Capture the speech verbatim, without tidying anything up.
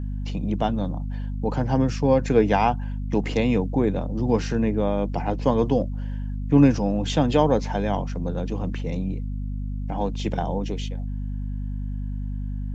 挺一般的呢。我看他们说这个牙有便宜有贵的，如果是那个把它钻个洞，用那种橡胶的材料什么的就很便宜，然后几百欧就行。